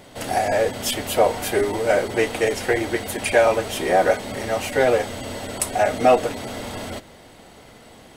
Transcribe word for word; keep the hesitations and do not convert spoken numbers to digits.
uh, to talk to uh, V K three Victor Charlie Sierra in Australia, uh, Melbourne.